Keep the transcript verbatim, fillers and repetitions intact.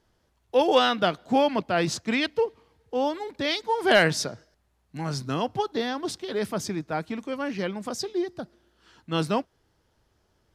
Ou anda como está escrito, ou não tem conversa. Nós não podemos querer facilitar aquilo que o Evangelho não facilita. Nós não